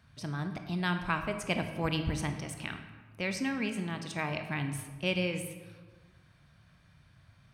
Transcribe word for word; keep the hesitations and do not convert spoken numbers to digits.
a month, and nonprofits get a forty percent discount. There's no reason not to try it, friends. It is